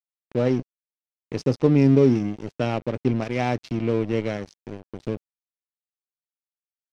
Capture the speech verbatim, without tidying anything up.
tú ahí estás comiendo y está por aquí el mariachi, y luego llega este, pues,